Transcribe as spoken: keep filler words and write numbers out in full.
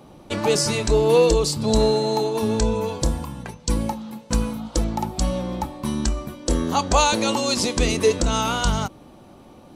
Esse gosto apaga a luz e vem deitar.